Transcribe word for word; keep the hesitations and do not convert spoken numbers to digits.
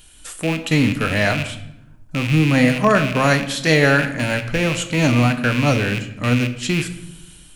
fourteen perhaps, of whom a hard bright stare and a pale skin like her mother's are the chief